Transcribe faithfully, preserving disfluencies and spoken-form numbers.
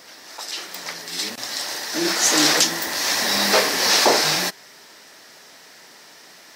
Anak ko sa